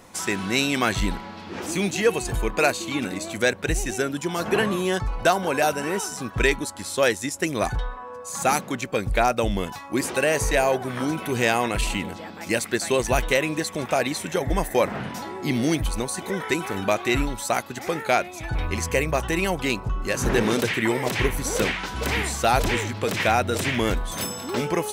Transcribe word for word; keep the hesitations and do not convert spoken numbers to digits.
Você nem imagina. Se um dia você for para a China e estiver precisando de uma graninha, dá uma olhada nesses empregos que só existem lá. Saco de pancada humano. O estresse é algo muito real na China e as pessoas lá querem descontar isso de alguma forma. E muitos não se contentam em bater em um saco de pancadas. Eles querem bater em alguém e essa demanda criou uma profissão, os sacos de pancadas humanos. Um profissional